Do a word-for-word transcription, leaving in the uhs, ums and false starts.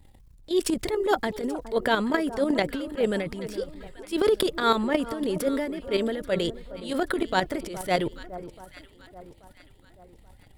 ఈ చిత్రంలో అతను ఒక అమ్మాయితో నకిలీ ప్రేమ నటించి, చివరికి ఆ అమ్మాయితో నిజంగానే ప్రేమలో పడే యువకుడి పాత్ర చేశారు.